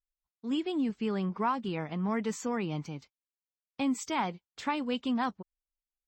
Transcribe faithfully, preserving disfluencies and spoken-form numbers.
leaving you feeling groggier and more disoriented. Instead, try waking up